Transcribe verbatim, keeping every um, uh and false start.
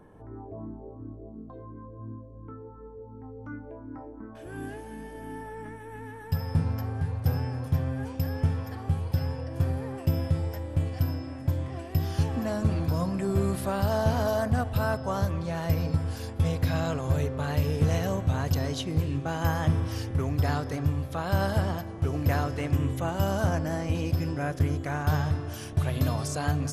นั่งมองดูฟ้าหน้าผากว้างใหญ่เมฆาลอยไปแล้วพาใจชื่นบานดวงดาวเต็มฟ้าดวงดาวเต็มฟ้าในคืนราตรีกาลใครหนอสร้าง